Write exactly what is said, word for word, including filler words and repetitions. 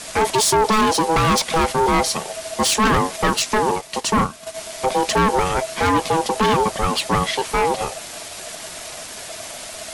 After some days of Ma's careful nursing, the swallow felt strong enough to talk, and he told Ma how he came to be in the place where she found her.